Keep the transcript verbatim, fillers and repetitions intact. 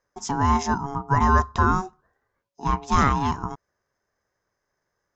w'ejo umugore wa Tom yabyaye